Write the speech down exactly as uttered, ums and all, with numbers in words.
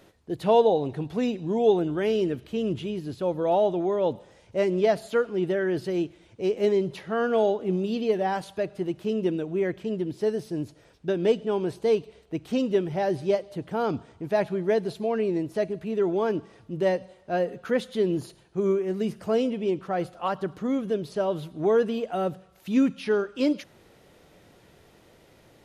the total and complete rule and reign of King Jesus over all the world. And yes, certainly there is a, a an internal, immediate aspect to the kingdom that we are kingdom citizens. But make no mistake, the kingdom has yet to come. In fact, we read this morning in Second Peter one that uh, Christians who at least claim to be in Christ ought to prove themselves worthy of future interest.